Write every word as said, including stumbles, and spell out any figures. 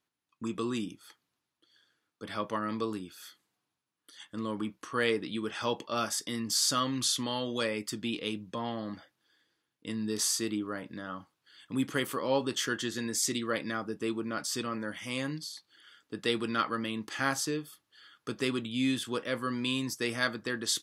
We believe, but help our unbelief. And Lord, we pray that you would help us in some small way to be a balm in this city right now. And we pray for all the churches in this city right now that they would not sit on their hands, that they would not remain passive, but they would use whatever means they have at their disposal